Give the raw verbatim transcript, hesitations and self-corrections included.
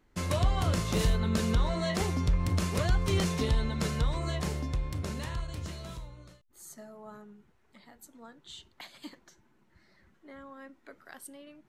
So, um, I had some lunch and now I'm procrastinating